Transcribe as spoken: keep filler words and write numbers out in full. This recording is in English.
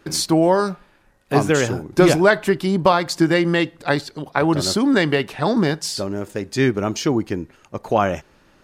store? Is I'm there sure. a, Does yeah. electric e-bikes, do they make, I, I would assume if, they make helmets. Don't know if they do, but I'm sure we can acquire